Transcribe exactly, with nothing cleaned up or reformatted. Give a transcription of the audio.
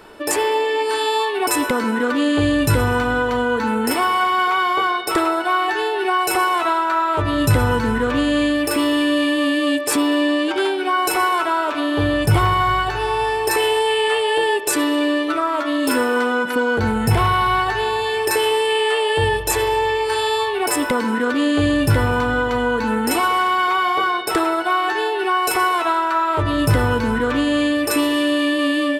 チとヌロリとヌラトラリラタラリとヌロリフィチリラタラリタリフィチラリロフォルタリフィチラチとヌロリとヌラトラリラタラリとヌロリフィ